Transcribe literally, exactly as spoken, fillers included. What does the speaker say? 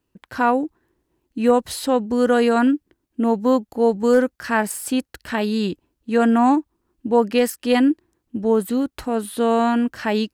खाव यबसबोरयन नबोगबोरखारचिथखायि यन बगेसगेन बजुथजनखायिक।